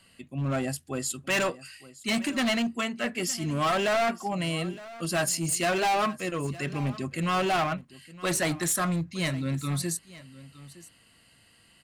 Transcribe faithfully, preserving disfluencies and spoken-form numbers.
como lo hayas puesto, pero tienes que tener en cuenta que si no hablaba con él, o sea, si se hablaban, pero te prometió que no hablaban, pues ahí te está mintiendo. Entonces,